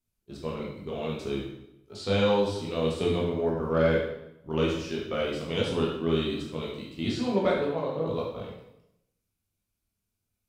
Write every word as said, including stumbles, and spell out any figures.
is going to go into the sales. You know, it's still going to be more direct, relationship based. I mean, that's what it really is going to keep. He's going to go back to one of those, I think.